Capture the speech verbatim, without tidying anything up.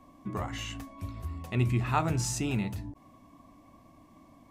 brush. And if you haven't seen it,